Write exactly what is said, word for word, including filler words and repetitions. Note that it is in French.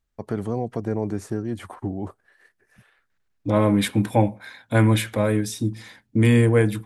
me rappelle vraiment pas des noms des séries, du coup. Non, non, mais je comprends. Ouais, moi, je suis pareil aussi. Mais ouais, du